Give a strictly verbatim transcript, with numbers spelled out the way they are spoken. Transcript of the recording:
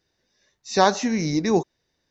辖区以六合